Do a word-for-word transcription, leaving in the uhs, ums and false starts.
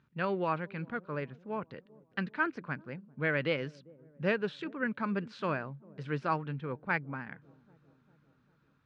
No water can percolate athwart it, and consequently, where it is, there the superincumbent soil is resolved into a quagmire.